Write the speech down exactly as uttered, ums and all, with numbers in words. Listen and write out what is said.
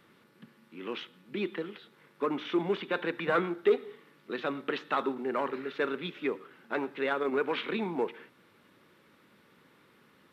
Y los Beatles, con su música trepidante, les han prestado un enorme servicio, han creado nuevos ritmos